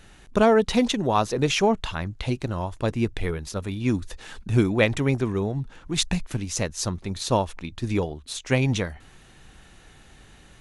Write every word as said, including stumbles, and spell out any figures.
But our attention was in a short time taken off by the appearance of a youth, who, entering the room, respectfully said something softly to the old stranger.